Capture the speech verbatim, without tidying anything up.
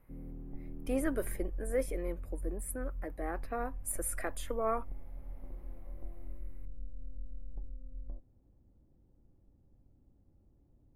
Diese befinden sich in den Provinzen Alberta, Saskatchewan